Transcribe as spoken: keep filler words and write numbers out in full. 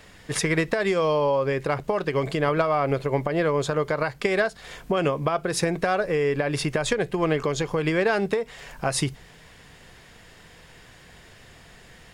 El secretario de Transporte, con quien hablaba nuestro compañero Gonzalo Carrasqueras, bueno, va a presentar eh, la licitación, estuvo en el Consejo Deliberante, así